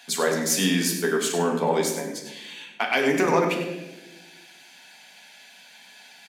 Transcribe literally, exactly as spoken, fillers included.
It's rising seas, bigger storms, all these things. I think there are a lot of people